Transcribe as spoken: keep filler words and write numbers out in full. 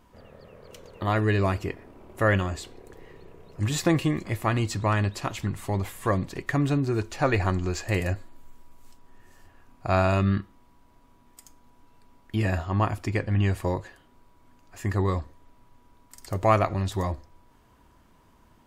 and I really like it. Very nice. I'm just thinking if I need to buy an attachment for the front. It comes under the telehandlers here. Um, yeah, I might have to get the manure fork. I think I will. So I'll buy that one as well.